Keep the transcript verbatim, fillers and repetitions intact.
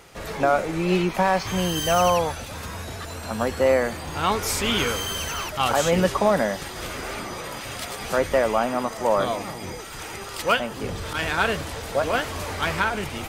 No, you passed me. No. I'm right there. I don't see you. Oh, I'm shoot. in the corner. Right there, lying on the floor. Oh. What? Thank you. I had a... What? What? I had a D